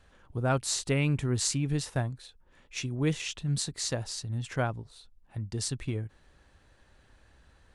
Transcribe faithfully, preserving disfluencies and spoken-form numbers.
Without staying to receive his thanks, she wished him success in his travels and disappeared.